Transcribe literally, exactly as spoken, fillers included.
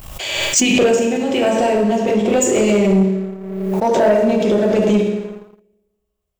Sí, pero sí me motivaste a ver unas películas. Eh, otra vez me quiero repetir.